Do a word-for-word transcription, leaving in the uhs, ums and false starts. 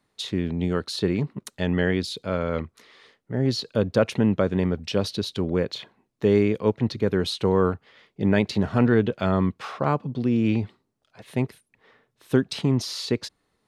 to New York City and marries uh, marries a Dutchman by the name of Justice DeWitt. They opened together a store in nineteen hundred, um, probably, I think, thirteen sixty.